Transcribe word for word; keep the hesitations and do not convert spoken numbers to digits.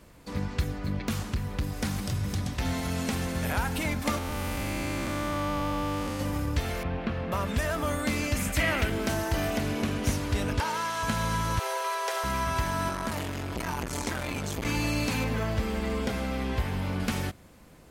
I can't put my memories telling lies, and I got a strange feeling.